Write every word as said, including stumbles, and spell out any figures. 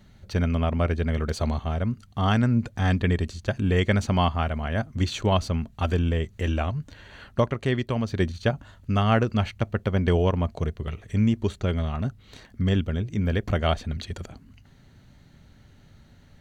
അച്ഛൻ എന്ന നർമ്മരചനകളുടെ സമാഹാരം, ആനന്ദ് ആൻ്റണി രചിച്ച ലേഖന സമാഹാരമായ വിശ്വാസം അതല്ലേ എല്ലാം, ഡോക്ടർ കെ വി തോമസ് രചിച്ച നാട് നഷ്ടപ്പെട്ടവൻ്റെ ഓർമ്മക്കുറിപ്പുകൾ എന്നീ പുസ്തകങ്ങളാണ് മെൽബണിൽ ഇന്നലെ പ്രകാശനം ചെയ്തത്.